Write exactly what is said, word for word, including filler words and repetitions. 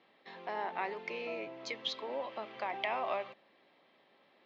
अ, आलू के चिप्स को अ, काटा और